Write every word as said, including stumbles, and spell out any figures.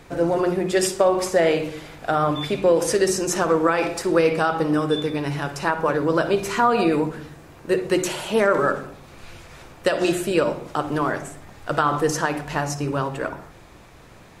The woman who just spoke say, um, people, citizens have a right to wake up and know that they're going to have tap water. Well, let me tell you the, the terror that we feel up north about this high-capacity well drill.